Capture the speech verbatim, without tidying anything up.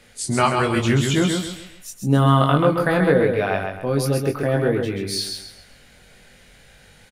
It's not really juice juice? No, I'm a cranberry guy. I've always liked the cranberry juice.